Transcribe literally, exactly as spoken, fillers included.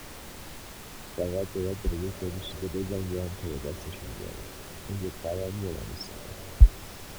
فقط باید به یه خودش که بزنگرم تا به دستشون بیاره. اون یه قرار میارم